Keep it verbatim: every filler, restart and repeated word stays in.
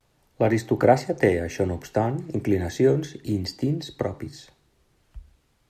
L'aristocràcia té, això no obstant, inclinacions i instints propis.